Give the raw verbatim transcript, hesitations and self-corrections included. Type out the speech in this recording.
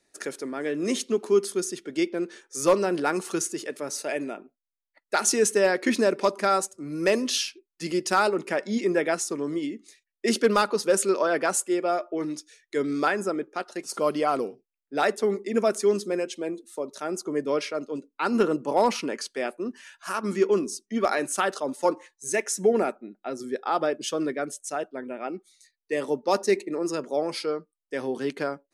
Kräftemangel nicht nur kurzfristig begegnen, sondern langfristig etwas verändern. Das hier ist der Küchenherde-Podcast Mensch, Digital und K I in der Gastronomie. Ich bin Markus Wessel, euer Gastgeber, und gemeinsam mit Patrick Scordialo, Leitung Innovationsmanagement von Transgourmet Deutschland und anderen Branchenexperten, haben wir uns über einen Zeitraum von sechs Monaten, also wir arbeiten schon eine ganze Zeit lang daran, der Robotik in unserer Branche, der HoReCa,